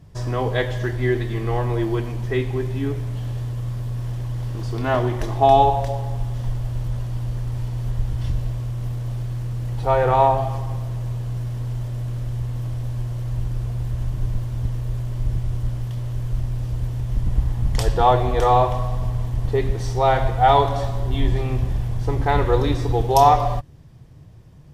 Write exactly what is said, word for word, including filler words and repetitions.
No extra gear that you normally wouldn't take with you. And so now we can haul, tie it off, by dogging it off, take the slack out using some kind of releasable block.